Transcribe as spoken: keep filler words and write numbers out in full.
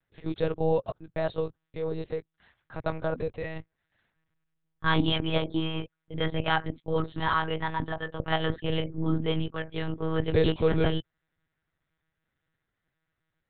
Future को अपने पैसों की वजह से खत्म कर देते हैं। हाँ ये भी है कि जैसे कि आप स्पोर्ट्स में आगे जाना चाहते तो पहले उसके लिए घूस देनी पड़ती है उनको। जब बिल्कुल